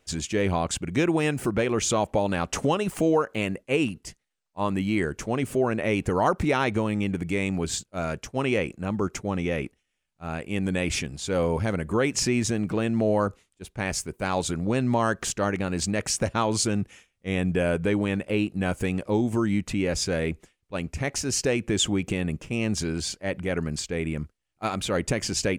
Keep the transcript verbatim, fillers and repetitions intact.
Jayhawks, but a good win for Baylor softball now, twenty-four and eight on the year, twenty-four and eight. Their R P I going into the game was uh, twenty-eight, number twenty-eight uh, in the nation. So having a great season. Glenmore just passed the thousand win mark, starting on his next thousand, and uh, they win eight nothing over U T S A, playing Texas State this weekend in Kansas at Getterman Stadium. Uh, I'm sorry, Texas State